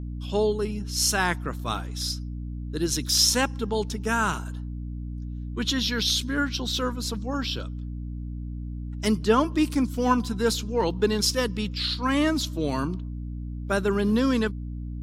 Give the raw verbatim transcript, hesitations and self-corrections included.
holy sacrifice that is acceptable to God, which is your spiritual service of worship. And don't be conformed to this world, but instead be transformed by the renewing of